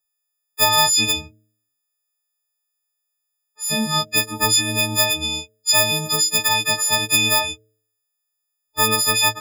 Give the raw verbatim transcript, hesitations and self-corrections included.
せんはっぴゃくごじゅうねんだいにサイエンティスト開拓されて以来、およそひゃく